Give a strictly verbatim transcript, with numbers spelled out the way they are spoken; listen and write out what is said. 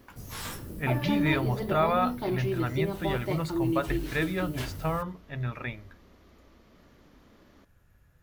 El vídeo mostraba el entrenamiento y algunos combates previos de Storm en el ring.